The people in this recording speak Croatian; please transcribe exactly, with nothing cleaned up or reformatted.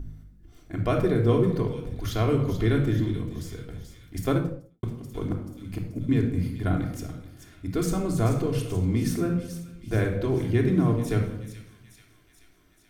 Empati redovito pokušavaju kopirati ljude oko sebe i stvarati umjetnih granica. I to samo zato što misle da je to jedina opcija